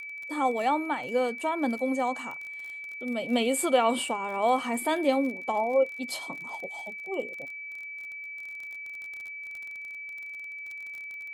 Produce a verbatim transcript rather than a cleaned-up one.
它我要买一个专门的公交卡，就每每一次都要刷，然后还三点五刀一程，好好贵的。